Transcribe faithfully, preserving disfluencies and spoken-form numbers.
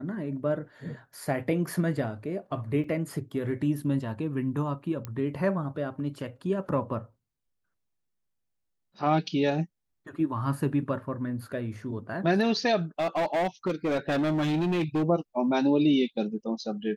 ना, एक बार सेटिंग्स में जाके अपडेट एंड सिक्योरिटीज में जाके विंडो आपकी अपडेट है वहां पे, आपने चेक किया प्रॉपर? हाँ किया है। क्योंकि वहां से भी परफॉर्मेंस का इशू होता है। मैंने उसे अब ऑफ करके रखा है, मैं महीने में एक दो बार मैनुअली ये कर देता हूँ अपडेट।